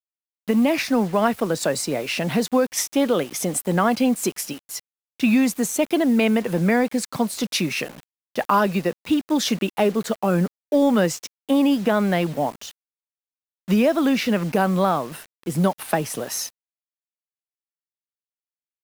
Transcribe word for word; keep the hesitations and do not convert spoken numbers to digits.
The National Rifle Association has worked steadily since the nineteen sixties to use the Second Amendment of America's Constitution to argue that people should be able to own almost any gun they want. The evolution of gun love is not faceless.